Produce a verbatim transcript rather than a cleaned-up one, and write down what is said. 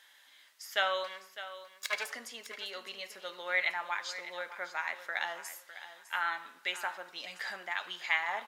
So, so I just continue to be obedient to the Lord, and I watched the Lord provide for us um, based off of the income that we had.